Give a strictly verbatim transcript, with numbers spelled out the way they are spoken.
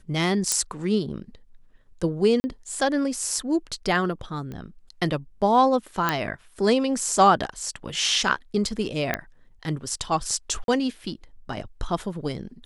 Nan screamed. The wind suddenly swooped down upon them, and a ball of fire, flaming sawdust, was shot into the air and was tossed twenty feet by a puff of wind.